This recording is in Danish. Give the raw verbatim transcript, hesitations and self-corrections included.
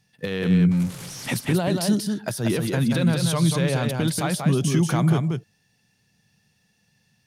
Øhm, han spiller altid. altid. Altså, altså i, efter, i den her sæson i serie har han spillet seksten ud af tyve kampe.